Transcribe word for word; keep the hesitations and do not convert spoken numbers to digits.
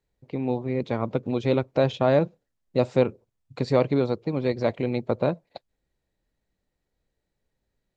की मूवी है जहाँ तक मुझे लगता है, शायद, या फिर किसी और की भी हो सकती है, मुझे एग्जैक्टली exactly नहीं पता है।